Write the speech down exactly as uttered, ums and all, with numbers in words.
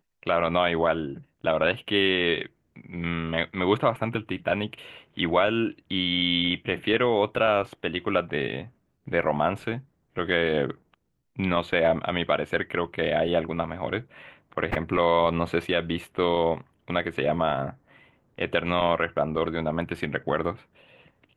Claro, no, igual. La verdad es que me, me gusta bastante el Titanic, igual, y prefiero otras películas de, de romance. Creo que, no sé, a, a mi parecer creo que hay algunas mejores. Por ejemplo, no sé si has visto una que se llama Eterno Resplandor de una mente sin recuerdos.